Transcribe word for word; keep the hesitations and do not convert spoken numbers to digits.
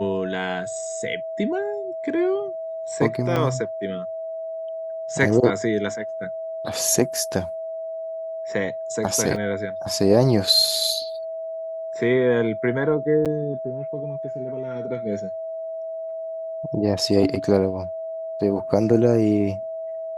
o la séptima, creo. Sexta Pokémon. o séptima. Sexta, sí, la sexta. La sexta. Sí, sexta hace, generación. Hace años. Sí, el primero que. El primer Pokémon que salió para la tres D S. Ya, sí, ahí, claro. Estoy buscándola y